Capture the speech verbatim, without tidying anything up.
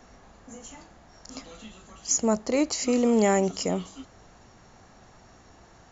смотреть фильм няньки